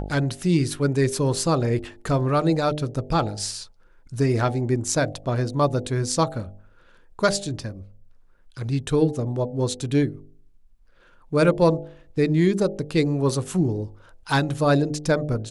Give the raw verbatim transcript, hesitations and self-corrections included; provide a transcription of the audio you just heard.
And these, when they saw Saleh come running out of the palace, they having been sent by his mother to his succour, questioned him, and he told them what was to do. Whereupon they knew that the king was a fool and violent-tempered